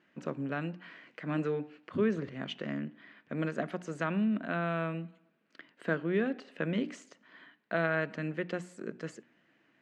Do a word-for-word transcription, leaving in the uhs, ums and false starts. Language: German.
Auf dem Land kann man so Brösel herstellen. Wenn man das einfach zusammen äh, verrührt, vermixt, äh, dann wird das, das